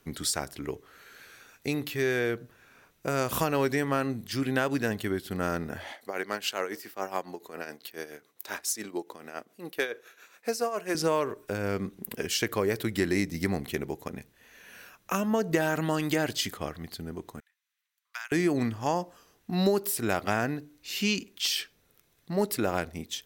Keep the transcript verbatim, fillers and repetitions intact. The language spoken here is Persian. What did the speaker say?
تو سطح لو. این که خانواده من جوری نبودن که بتونن برای من شرایطی فراهم بکنن که تحصیل بکنم. این که هزار هزار شکایت و گله دیگه ممکنه بکنه، اما درمانگر چی کار میتونه بکنه؟ برای اونها مطلقاً هیچ، مطلقاً هیچ.